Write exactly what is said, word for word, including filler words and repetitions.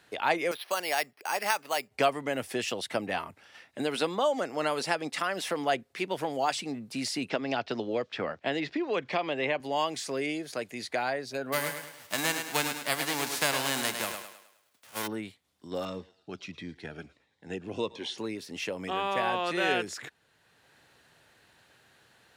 I, it was funny. I'd, I'd have, like, government officials come down. And there was a moment when I was having times from, like, people from Washington, D C coming out to the Warped Tour. And these people would come and they have long sleeves, like these guys that were. And then when everything would settle in, they'd go, totally love what you do, Kevin. And they'd roll up their sleeves and show me their oh, tattoos. That's